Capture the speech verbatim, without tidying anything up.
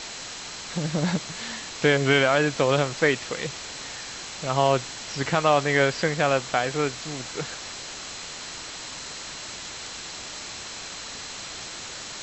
对对对，而且走得很费腿，然后只看到那个剩下的白色柱子。